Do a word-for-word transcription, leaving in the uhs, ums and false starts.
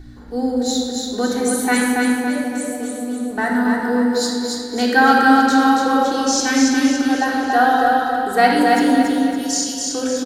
گوش بت سنگ بناگوش نگاهی چاچوکی شنگی کلهدار زری زری پیشی سرخی